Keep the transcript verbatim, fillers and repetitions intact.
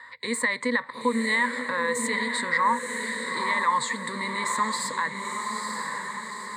Et ça a été la première euh, série de ce genre. Et elle a ensuite donné naissance à